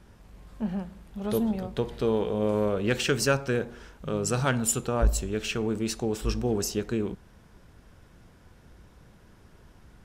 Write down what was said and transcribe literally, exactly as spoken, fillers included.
Угу. Тобто, тобто, якщо взяти загальну ситуацію, якщо ви військовослужбовець, який